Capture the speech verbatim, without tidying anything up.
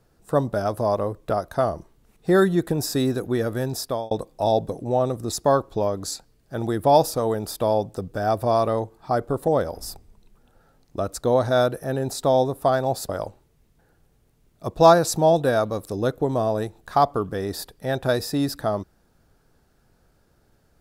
from bavauto dot com. Here you can see that we have installed all but one of the spark plugs, and we've also installed the Bavauto Hyperfoils. Let's go ahead and install the final foil. Apply a small dab of the Liqui Moly copper-based anti-seize compound